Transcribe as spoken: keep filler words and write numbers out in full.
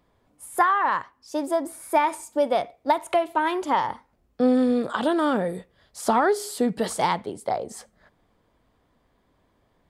Sarah, she's obsessed with it. Let's go find her. Mm, I don't know. Sarah's super sad these days.